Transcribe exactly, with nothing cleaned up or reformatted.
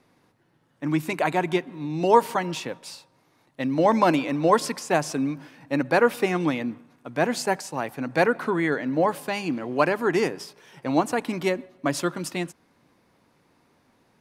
And we think, I got to get more friendships and more money and more success and, and a better family and a better sex life and a better career and more fame or whatever it is. And once I can get my circumstance